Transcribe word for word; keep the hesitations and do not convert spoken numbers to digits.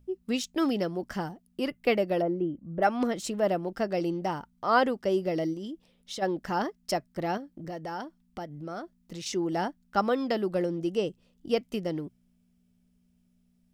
ವಿಷ್ಣುವಿನ ಮುಖ ಇರ್ಕೆಡೆಗಳಲ್ಲಿ ಬ್ರಹ್ಮ ಶಿವರ ಮುಖಗಳಿಂದ ಆರು ಕೈಗಳಲ್ಲಿ ಶಂಖ ಚಕ್ರ ಗದಾ ಪದ್ಮ ತ್ರಿಶೂಲ ಕಮಂಡಲುಗಳೊಂದಿಗೆ ಎತ್ತಿದನು